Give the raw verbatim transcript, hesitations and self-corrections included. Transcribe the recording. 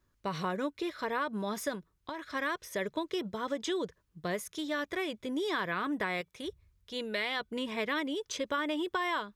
पहाड़ों के खराब मौसम और खराब सड़कों के बावजूद बस की यात्रा इतनी आरामदायक थी कि मैं अपनी हैरानी छिपा नहीं पाया।